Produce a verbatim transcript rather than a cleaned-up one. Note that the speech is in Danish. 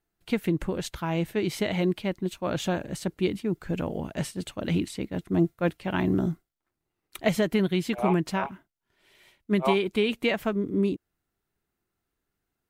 kan finde på at strejfe, især hankattene, tror jeg, så, så bliver de jo kørt over. Altså, det tror jeg da helt sikkert, man godt kan regne med. Altså, det er en risiko, ja, man tager. Men ja. det, det er ikke derfor min